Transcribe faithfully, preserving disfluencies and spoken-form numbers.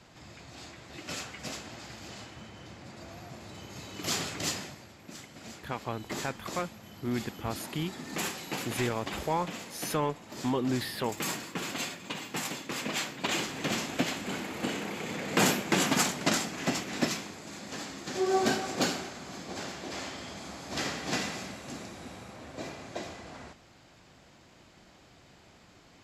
quarante-quatre rue de Pasquis, zéro trois cent Montluçon.